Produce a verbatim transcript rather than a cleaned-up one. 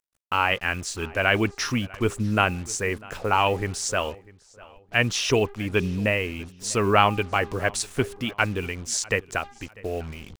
I answered that I would treat with none save Clow himself, and shortly the knave, surrounded by perhaps fifty underlings, stepped up before me.